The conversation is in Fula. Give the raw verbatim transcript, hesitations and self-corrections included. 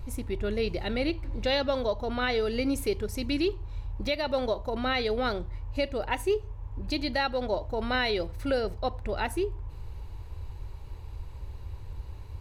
Mississippi to leydi Amérique, joyabongo ko maayo Lenise to Sibiri, jegabongo ko maayo Wang heto Asi, jedidabongo ko maayo Fleuve Op to Asi,